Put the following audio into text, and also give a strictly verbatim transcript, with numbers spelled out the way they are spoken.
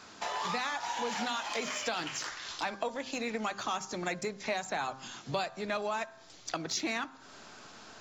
That was not a stunt. I'm overheated in my costume and I did pass out. But you know what? I'm a champ.